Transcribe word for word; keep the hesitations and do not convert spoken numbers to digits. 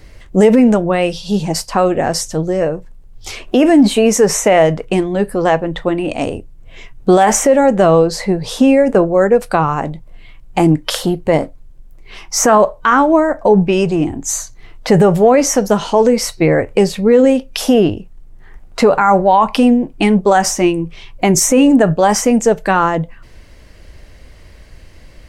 living the way he has told us to live. Even Jesus said in Luke eleven twenty-eight, "Blessed are those who hear the word of God and keep it." So our obedience to the voice of the Holy Spirit is really key to our walking in blessing and seeing the blessings of God